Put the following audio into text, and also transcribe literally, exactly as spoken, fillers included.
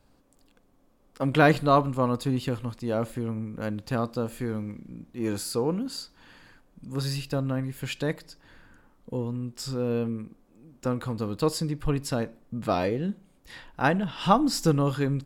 Am gleichen Abend war natürlich auch noch die Aufführung, eine Theateraufführung ihres Sohnes, wo sie sich dann eigentlich versteckt. Und ähm, dann kommt aber trotzdem die Polizei, weil ein Hamster noch im